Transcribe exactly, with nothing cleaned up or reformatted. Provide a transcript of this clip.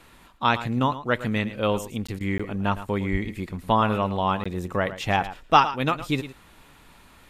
I cannot recommend Earl's interview enough for you. If you can find it online, it is a great chat. But we're not here to